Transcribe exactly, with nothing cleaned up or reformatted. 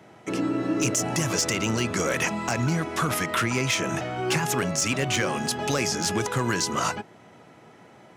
It's devastatingly good, a near-perfect creation. Catherine Zeta-Jones blazes with charisma.